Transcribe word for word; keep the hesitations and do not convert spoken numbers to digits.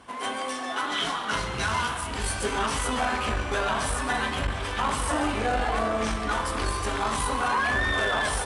Awesome, yeah, not Mister Awesome, I can't